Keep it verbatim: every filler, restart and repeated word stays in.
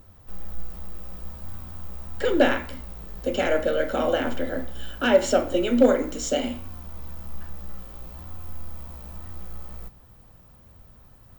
"Come back," the caterpillar called after her. "I have something important to say."